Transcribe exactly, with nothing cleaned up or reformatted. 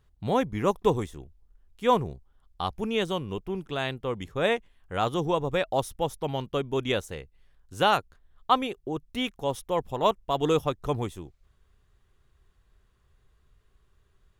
মই বিৰক্ত হৈছোঁ কিয়নো আপুনি এজন নতুন ক্লায়েণ্টৰ বিষয়ে ৰাজহুৱাভাৱে অস্পষ্ট মন্তব্য দি আছে যাক আমি অতি কষ্টৰ ফলত পাবলৈ সক্ষম হৈছোঁ।